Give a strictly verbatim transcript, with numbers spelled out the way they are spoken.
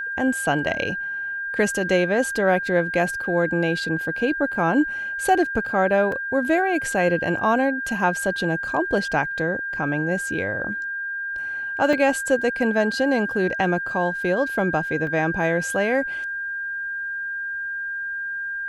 and Sunday. Krista Davis, Director of Guest Coordination for CaperCon, said of Picardo, "We're very excited and honored to have such an accomplished actor coming this year." Other guests at the convention include Emma Caulfield from Buffy the Vampire Slayer,